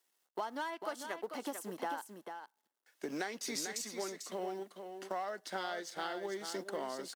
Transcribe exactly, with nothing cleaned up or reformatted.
완화할 것이라고 밝혔습니다. The nineteen sixty-one code prioritized highways and cars